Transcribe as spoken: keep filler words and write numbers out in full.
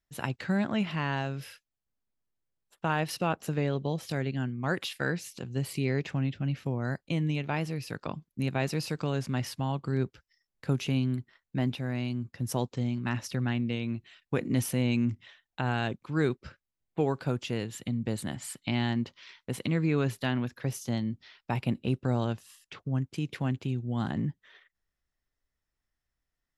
I currently have five spots available starting on March first of this year, twenty twenty-four, in the Advisor Circle. The Advisor Circle is my small group coaching, mentoring, consulting, masterminding, witnessing uh, group for coaches in business. And this interview was done with Kristen back in April of twenty twenty-one.